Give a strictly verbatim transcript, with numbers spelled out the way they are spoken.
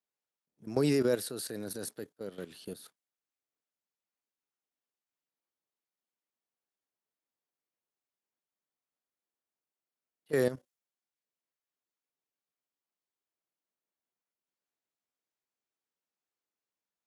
Muy diversos en ese aspecto religioso. Sí,